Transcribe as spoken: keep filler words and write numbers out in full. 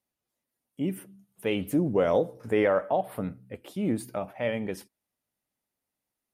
If they do well, they are often accused of having a